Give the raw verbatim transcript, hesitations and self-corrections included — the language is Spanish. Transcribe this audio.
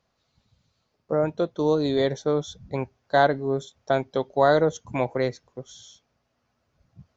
Pronto tuvo diversos encargos tanto cuadros como frescos.